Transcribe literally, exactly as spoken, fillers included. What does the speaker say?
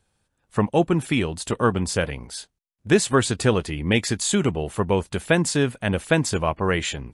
from open fields to urban settings. This versatility makes it suitable for both defensive and offensive operations.